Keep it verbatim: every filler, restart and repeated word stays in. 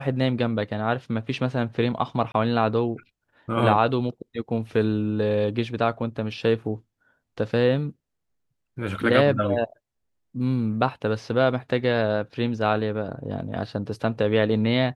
واحد نايم جنبك، يعني عارف مفيش مثلا فريم احمر حوالين العدو. اه. العدو ممكن يكون في الجيش بتاعك وانت مش شايفه. انت فاهم؟ ده شكلها جامد لعبة أوي. مم، بحتة، بس بقى محتاجة فريمز عالية بقى يعني عشان تستمتع بيها، لأن هي